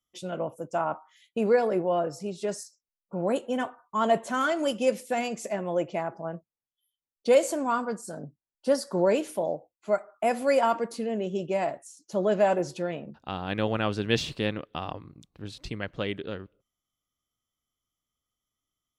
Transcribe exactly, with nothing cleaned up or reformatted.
it off the top. He really was. He's just great. You know, on a time we give thanks, Emily Kaplan, Jason Robertson, just grateful for every opportunity he gets to live out his dream. Uh, I know when I was in Michigan, um, there was a team I played, uh,